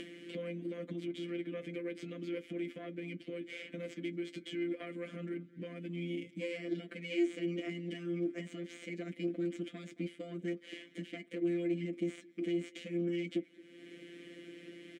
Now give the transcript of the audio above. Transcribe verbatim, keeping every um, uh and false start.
Flying locals, which is really good. I think I read some numbers about forty-five being employed, and that's going to be boosted to over one hundred by the new year. Yeah, look, it is, and, and um, as I've said, I think once or twice before, that the fact that we already had this these two major